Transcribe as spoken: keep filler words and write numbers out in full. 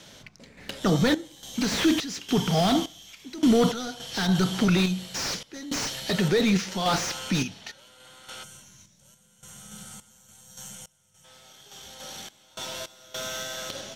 Now when the switch is put on, the motor and the pulley spins at a very fast speed.